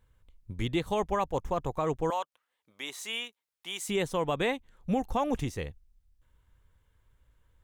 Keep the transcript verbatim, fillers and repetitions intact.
বিদেশৰ পৰা পঠোৱা টকাৰ ওপৰত বেছি টি চি এছ ৰ বাবে মোৰ খং উঠিছে।